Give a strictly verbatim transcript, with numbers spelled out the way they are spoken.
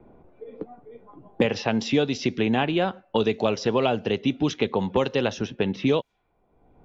Per sanció disciplinària o de qualsevol altre tipus que comporte la suspensió